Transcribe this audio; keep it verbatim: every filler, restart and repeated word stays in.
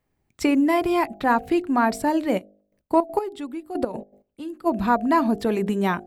ᱪᱮᱱᱱᱟᱭ ᱨᱮᱭᱟᱜ ᱴᱨᱟᱯᱷᱤᱠ ᱢᱟᱨᱥᱟᱞ ᱨᱮ ᱠᱚᱠᱚᱭ ᱡᱩᱜᱤ ᱠᱚᱫᱚ ᱤᱧ ᱠᱚ ᱵᱷᱟᱵᱽᱱᱟ ᱦᱚᱪᱚ ᱞᱤᱫᱤᱧᱟ ᱾